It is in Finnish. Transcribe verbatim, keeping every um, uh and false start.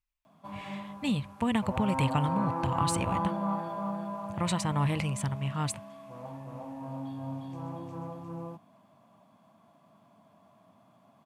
Niin, voidaanko politiikalla muuttaa asioita? Rosa sanoo Helsingin Sanomien haastattelussa.